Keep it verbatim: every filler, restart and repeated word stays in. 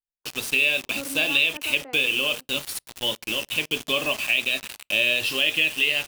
بس هي بحسها اللي هي بتحب اللي هو اختلاف الثقافات، اللي هو بتحب تجرب حاجه آه شويه كده تلاقيها